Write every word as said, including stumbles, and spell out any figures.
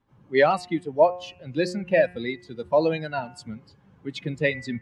We ask you to watch and listen carefully to the following announcement, which contains important